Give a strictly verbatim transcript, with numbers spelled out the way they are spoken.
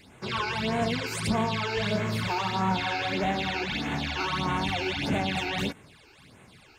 I'm torn apart and I can't